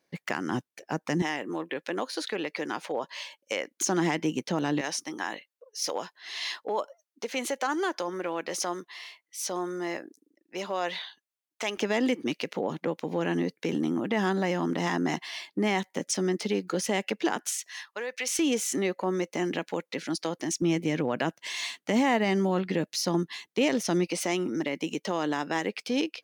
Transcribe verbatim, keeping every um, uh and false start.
att, att den här målgruppen också skulle kunna få eh, sådana här digitala lösningar. Så. Och det finns ett annat område som, som eh, vi har tänker väldigt mycket på då på våran utbildning, och det handlar ju om det här med nätet som en trygg och säker plats. Och det har precis nu kommit en rapport från Statens medieråd att det här är en målgrupp som dels har mycket sämre digitala verktyg